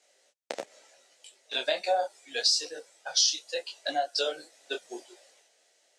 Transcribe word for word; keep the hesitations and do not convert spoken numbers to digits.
Le vainqueur fut le célèbre architecte Anatole de Bordeaux.